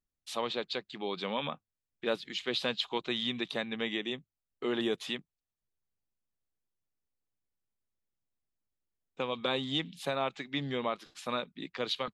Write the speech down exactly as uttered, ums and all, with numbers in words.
savaş açacak gibi olacağım ama biraz üç beş tane çikolata yiyeyim de kendime geleyim. Öyle yatayım. Tamam ben yiyeyim. Sen artık bilmiyorum artık sana bir karışmak